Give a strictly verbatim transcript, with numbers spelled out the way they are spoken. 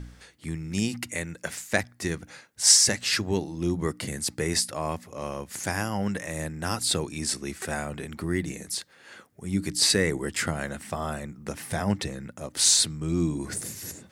unique and effective sexual lubricants based off of found and not so easily found ingredients. Well, you could say we're trying to find the fountain of smooth